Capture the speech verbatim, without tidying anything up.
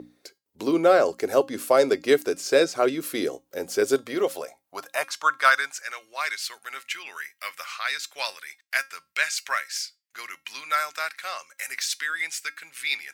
Blue Nile can help you find the gift that says how you feel and says it beautifully, with expert guidance and a wide assortment of jewelry of the highest quality at the best price. Go to Blue Nile dot com and experience the convenience